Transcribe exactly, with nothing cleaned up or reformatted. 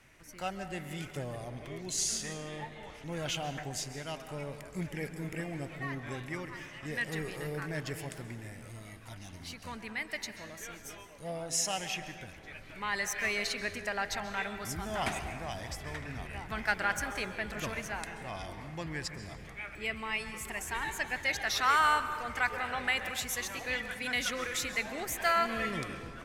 Carne de vită am pus, noi așa am considerat că împre, împreună cu găbiori merge, e, bine, merge foarte bine carnea de vită. Și condimente ce folosiți? Sare și piper. Mai ales că e și gătită la cea un arângos fantastic. Da, da, extraordinar. Vă încadrați în timp pentru da, jorizare? Da, bănuiesc că da. E mai stresant să gătești așa, contra cronometru și să știi că vine juriu și degustă? Nu, nu.